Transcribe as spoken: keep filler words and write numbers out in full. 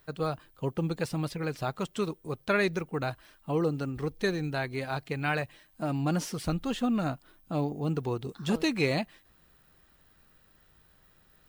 ಅಥವಾ ಕೌಟುಂಬಿಕ ಸಮಸ್ಯೆಗಳಲ್ಲಿ ಸಾಕಷ್ಟು ಒತ್ತಡ ಇದ್ದರೂ ಕೂಡ ಅವಳೊಂದು ನೃತ್ಯದಿಂದಾಗಿ ಆಕೆ ನಾಳೆ ಮನಸ್ಸು ಸಂತೋಷವನ್ನು ಹೊಂದಬಹುದು. ಜೊತೆಗೆ